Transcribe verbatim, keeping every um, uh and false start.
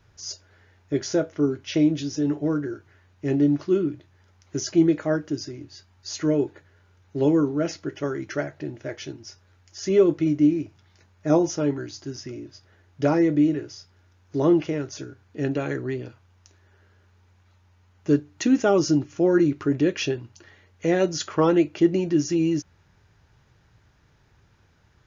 except for changes in order, and include ischemic heart disease, stroke, lower respiratory tract infections, C O P D, Alzheimer's disease, diabetes, lung cancer, and diarrhea. The two thousand forty prediction adds chronic kidney disease